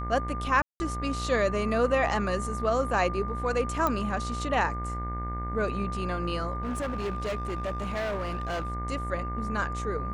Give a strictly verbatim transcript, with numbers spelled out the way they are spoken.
Let the captives be sure they know their Emmas as well as I do before they tell me how she should act," wrote Eugene O'Neill when somebody objected that the heroine of Different was not true.